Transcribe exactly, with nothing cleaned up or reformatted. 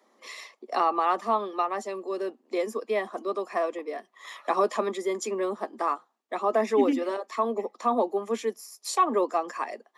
啊，麻辣烫、麻辣香锅的连锁店很多都开到这边，然后他们之间竞争很大。然后，但是我觉得汤锅汤火功夫是上周刚开的，